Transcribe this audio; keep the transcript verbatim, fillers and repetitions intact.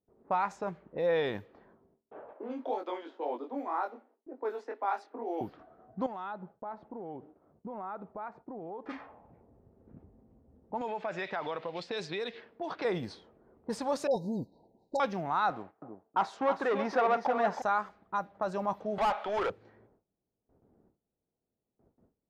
faça é, um cordão de solda de um lado, depois você passe para o outro. De um lado, passe para o outro. De um lado, passe para o outro. Como eu vou fazer aqui agora para vocês verem. Por que isso? Porque se você vir só de um lado, a sua a treliça ela vai começar a fazer uma curvatura.